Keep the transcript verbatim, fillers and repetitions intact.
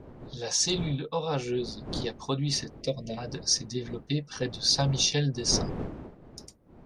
La cellule orageuse qui a produit cette tornade s'est développée près de Saint-Michel-des-Saints.